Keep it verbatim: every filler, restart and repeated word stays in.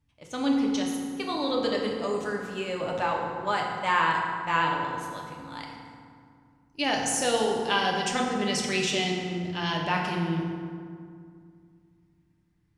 If someone could just give a little bit of an overview about what that battle is looking like. Yeah, so uh, the Trump administration uh, back in